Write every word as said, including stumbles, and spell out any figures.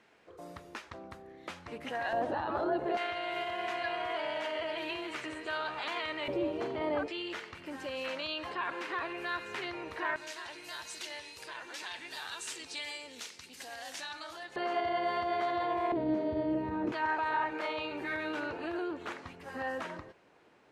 Because I'm on the place. Crystal energy, energy containing carbon, hydrogen, oxygen, carbon, hydrogen, oxygen, carbon, hydrogen, oxygen. Because I'm a lipid. Got our main groove. Because